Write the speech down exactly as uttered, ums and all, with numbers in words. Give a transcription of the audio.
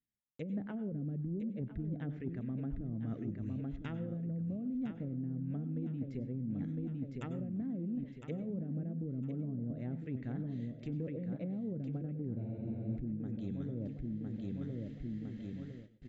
En aora maduong' e piny Afrika ma masawa ma ugwe. Aora no mol nyaka e nam ma Mediterranean. Aora Nile e aora marabora moloyo e Afrika, kendo en e aora marabora e piny mangima.